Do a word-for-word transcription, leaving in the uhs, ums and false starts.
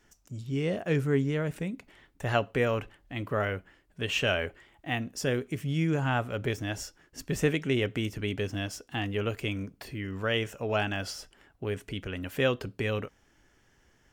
year, over a year, I think, to help build and grow the show. And so if you have a business, specifically a B two B business, and you're looking to raise awareness with people in your field to build